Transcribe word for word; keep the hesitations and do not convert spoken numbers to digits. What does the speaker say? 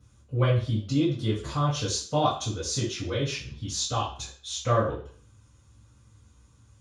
When he did give conscious thought to the situation, he stopped, startled.